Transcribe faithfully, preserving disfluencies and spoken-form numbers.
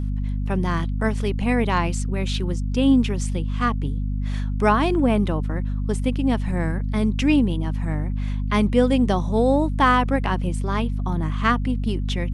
from that earthly paradise where she was dangerously happy, Brian Wendover was thinking of her and dreaming of her and building the whole fabric of his life on a happy future